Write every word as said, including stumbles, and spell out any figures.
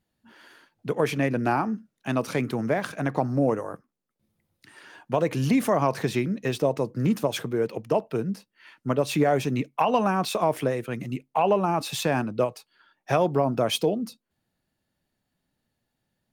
de originele naam. En dat ging toen weg en er kwam Mordor. Wat ik liever had gezien, is dat dat niet was gebeurd op dat punt. Maar dat ze juist in die allerlaatste aflevering, in die allerlaatste scène, dat Halbrand daar stond.